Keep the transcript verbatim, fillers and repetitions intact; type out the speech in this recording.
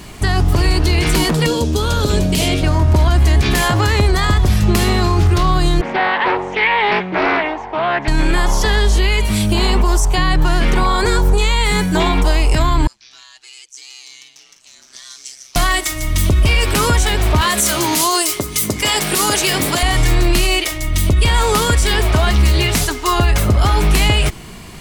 Так выглядит любовь, ведь любовь это война. Мы укроемся от всех, не исходит наша жизнь. И пускай патронов нет, но вдвоем мы победим. Спать, игрушек поцелуй, как кружья в этом мире. Я лучше только лишь с тобой, окей.